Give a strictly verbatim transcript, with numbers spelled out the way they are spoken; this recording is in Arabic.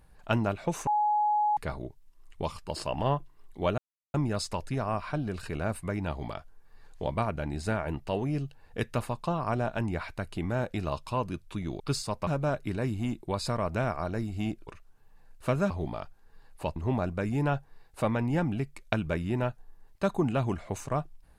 أن الحفرة له، واختصما ولم يستطيعا حل الخلاف بينهما، وبعد نزاع طويل اتفقا على أن يحتكما إلى قاضي الطيور. قصة ذهبا إليه وسردا عليه فذهما فهما البينة، فمن يملك البينة تكن له الحفرة،